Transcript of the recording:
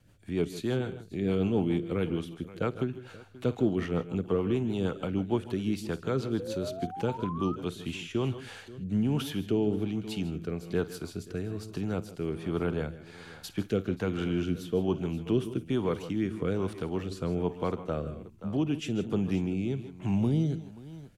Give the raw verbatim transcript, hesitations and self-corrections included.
версия, новый радиоспектакль такого же направления «А любовь-то есть». Оказывается, спектакль был посвящен Дню Святого Валентина. Трансляция состоялась тринадцатого февраля. Спектакль также лежит в свободном доступе в архиве файлов того же самого портала. Будучи на пандемии, мы